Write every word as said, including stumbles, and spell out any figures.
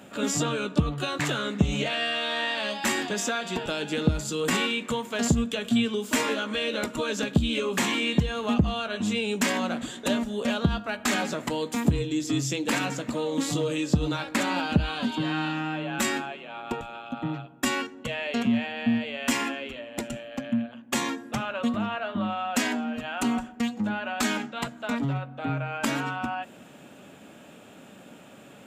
Canção eu tô cantando e yeah. Nessa de tarde ela sorri. Confesso que aquilo foi a melhor coisa que eu vi. Deu a hora de ir embora, levo ela pra casa. Volto feliz e sem graça, com um sorriso na cara. Yeah, yeah, yeah. Yeah, yeah, yeah, yeah. Lara, lara, lara, yeah. Tarara, ta, ta, ta, tarara.